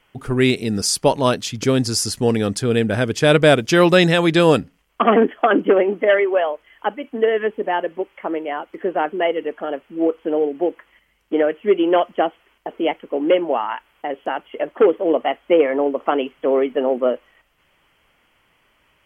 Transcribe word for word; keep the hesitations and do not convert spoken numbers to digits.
career in the spotlight. She joins us this morning on two N M to have a chat about it. Geraldine, how are we doing? I'm, I'm doing very well. A bit nervous about a book coming out because I've made it a kind of warts and all book. You know, it's really not just a theatrical memoir as such. Of course, all of that's there and all the funny stories and all the